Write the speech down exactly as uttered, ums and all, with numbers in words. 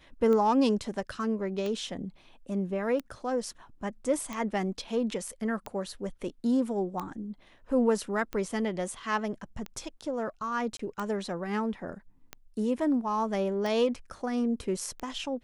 belonging to the congregation in very close but disadvantageous intercourse with the evil one, who was represented as having a particular eye to others around her, even while they laid claim to special